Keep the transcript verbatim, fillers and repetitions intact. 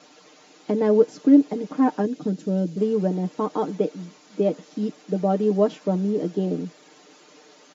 And I would scream and cry uncontrollably when I found out that that heat, the body washed from me again.